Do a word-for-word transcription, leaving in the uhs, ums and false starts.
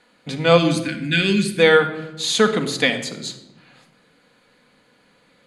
and knows them, knows their circumstances.